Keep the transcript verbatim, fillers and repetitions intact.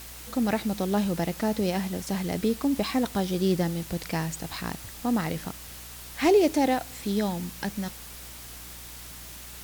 عليكم ورحمة الله وبركاته. يا أهلا وسهلا بكم في حلقة جديدة من بودكاست أبحاث ومعرفة. هل يا ترى في يوم أثناء